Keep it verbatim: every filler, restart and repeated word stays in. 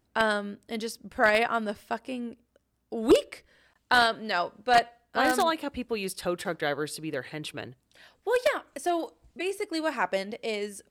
um, and just prey on the fucking weak. Um, no, but um, I just don't like how people use tow truck drivers to be their henchmen. Well, yeah. So basically, what happened is